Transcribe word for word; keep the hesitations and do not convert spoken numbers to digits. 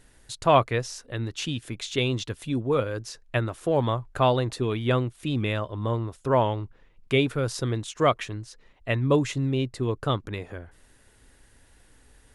Tarkus and the chief exchanged a few words, and the former, calling to a young female among the throng, gave her some instructions and motioned me to accompany her.